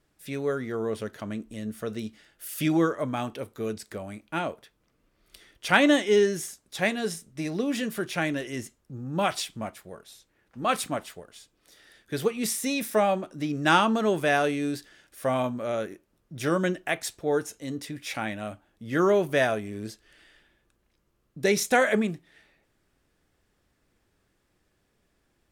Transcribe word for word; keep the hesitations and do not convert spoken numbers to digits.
fewer euros are coming in for the fewer amount of goods going out. China is, China's, the illusion for China is much, much worse. Much, much worse. Because what you see from the nominal values from uh, German exports into China, euro values, they start, I mean,